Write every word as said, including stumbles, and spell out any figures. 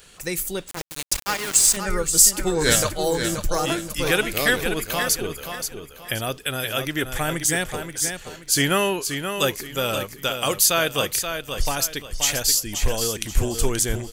They flipped the entire center of the store yeah. into all yeah. new products. You, you got to be careful with Costco. With Costco. And I'll and I, I'll give you a prime example. So you know, so you know, like the the outside like plastic chests that you probably like you pull toys in.